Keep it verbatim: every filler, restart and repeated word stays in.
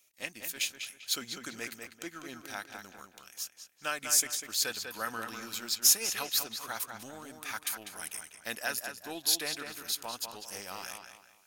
and efficiently, so you can make a bigger impact in the workplace. ninety-six percent of Grammarly users say it helps them craft more impactful writing, and as the gold standard of responsible A I,